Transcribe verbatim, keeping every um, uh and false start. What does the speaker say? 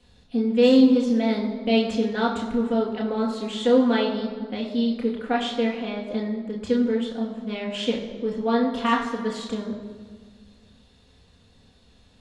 In vain his men begged him not to provoke a monster so mighty that he could crush their heads and the timbers of their ship with one cast of a stone.